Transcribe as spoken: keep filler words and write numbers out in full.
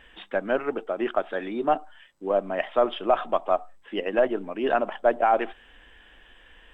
استمر بطريقة سليمة وما يحصلش لخبطة في علاج المريض. أنا بحتاج أعرف